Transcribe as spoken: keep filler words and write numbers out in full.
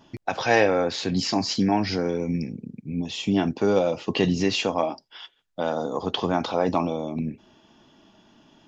Après euh, ce licenciement, je me suis un peu euh, focalisé sur euh, euh, retrouver un travail dans le